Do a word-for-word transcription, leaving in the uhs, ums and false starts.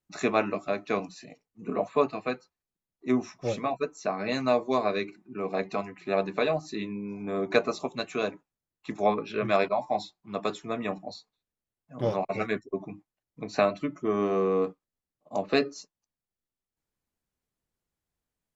très mal leur réacteur, donc c'est de leur faute en fait. Et au Ouais. Fukushima, en fait, ça n'a rien à voir avec le réacteur nucléaire défaillant, c'est une euh, catastrophe naturelle qui pourra jamais arriver en France. On n'a pas de tsunami en France. Et on n'en Ouais. aura Ouais. jamais pour le coup. Donc c'est un truc, euh, en fait,